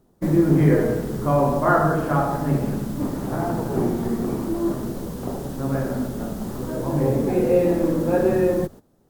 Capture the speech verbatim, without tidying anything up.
do here called barbershop singing. No matter. Okay.